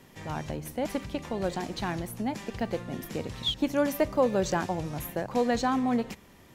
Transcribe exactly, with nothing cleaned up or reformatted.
ise tepki kolajen içermesine dikkat etmemiz gerekir. Hidrolize kolajen olması, kolajen molekülü